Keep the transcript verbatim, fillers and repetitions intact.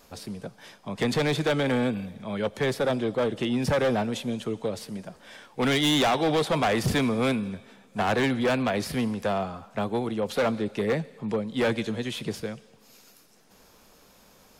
같습니다. 어, 괜찮으시다면은 어, 옆에 사람들과 이렇게 인사를 나누시면 좋을 것 같습니다. 오늘 이 야고보서 말씀은 나를 위한 말씀입니다 라고 우리 옆 사람들께 한번 이야기 좀 해주시겠어요?